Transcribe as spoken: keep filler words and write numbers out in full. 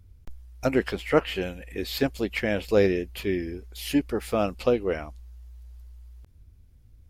Under construction is simply translated to super fun playground.